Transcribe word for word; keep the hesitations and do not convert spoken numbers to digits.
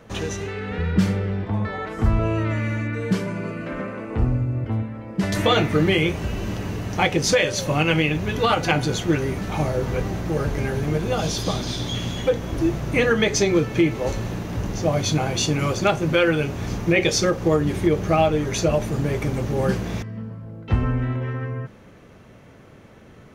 Tschüss. It's fun for me. I can say it's fun. I mean, a lot of times it's really hard with work and everything, but no, it's fun. But intermixing with people, it's always nice, you know. It's nothing better than make a surfboard and you feel proud of yourself for making the board.